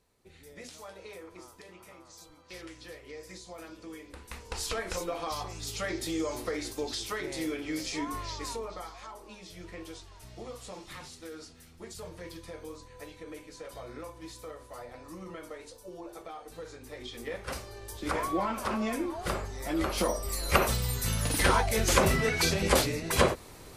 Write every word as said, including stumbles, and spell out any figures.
Yeah, this one here is dedicated to Mary J. Yeah, this one I'm doing straight from the heart, straight to you on Facebook, straight to you on YouTube. It's all about how easy you can just whip up some pastas with some vegetables and you can make yourself a lovely stir fry. And remember, it's all about the presentation, yeah? So you get one onion and you chop. I can see the changes.